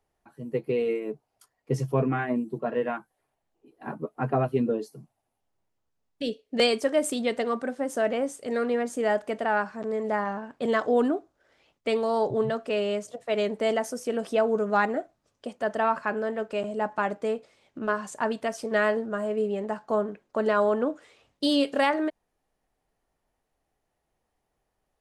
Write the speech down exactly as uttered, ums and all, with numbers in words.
la gente que, que se forma en tu carrera acaba haciendo esto. Sí, de hecho que sí, yo tengo profesores en la universidad que trabajan en la, en la ONU. Tengo uno que es referente de la sociología urbana, que está trabajando en lo que es la parte más habitacional, más de viviendas con, con la ONU. Y realmente